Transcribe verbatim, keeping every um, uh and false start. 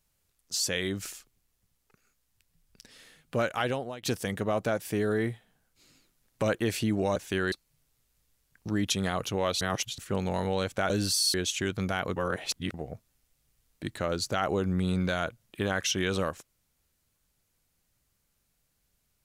save. But I don't like to think about that theory. But if he was theory reaching out to us now to feel normal, if that is, is true, then that would be evil. Because that would mean that it actually is our